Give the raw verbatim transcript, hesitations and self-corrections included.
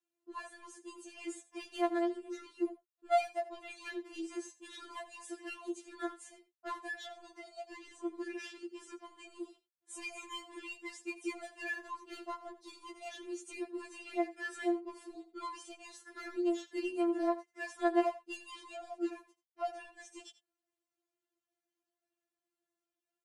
Возрост интерес к региональному жилью. На это повлиял кризис и желание сохранить финансы, а также внутренний туризм выражали из-за пандемии. Сведения более перспективных городов для покупки недвижимости выделяют Казань, Уфу, Новосибирск, Воронеж, Калининград, Краснодар и Нижний Новгород. Подробности